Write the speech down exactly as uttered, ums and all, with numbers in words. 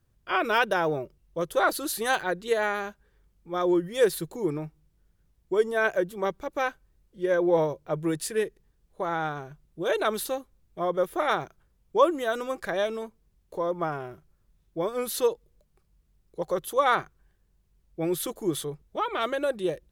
a naadaa wɔn. Wɔtoaa so sua adeɛ a ma wowie sukuu no. Wonya adwuma papa yɛ wɔ aburokyire hɔ a. Wɔnam so ma wɔbɛfaa wɔn nuanom nkaeɛ no kɔmaa wɔn nso wɔkɔtoaa wɔn sukuu so. Wɔn maame no deɛ